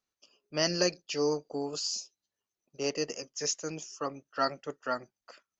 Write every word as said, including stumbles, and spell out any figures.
Men like Joe Goose dated existence from trunk to trunk.